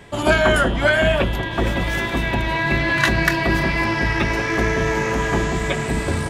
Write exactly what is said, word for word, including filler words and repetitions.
There, you have.